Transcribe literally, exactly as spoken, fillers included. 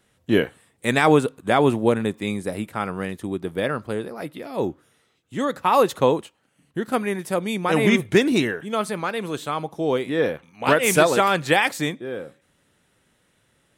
Yeah. And that was that was one of the things that he kind of ran into with the veteran players. They're like, yo, you're a college coach. You're coming in to tell me my and name. And we've been here. You know what I'm saying? My name is LaShawn McCoy. Yeah. My Brett name Selleck. is Sean Jackson. Yeah.